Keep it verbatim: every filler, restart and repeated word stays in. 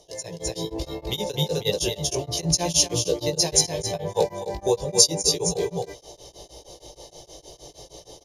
在在米米粉米粉面制中添加湿的添加鸡蛋后，或同其子油某。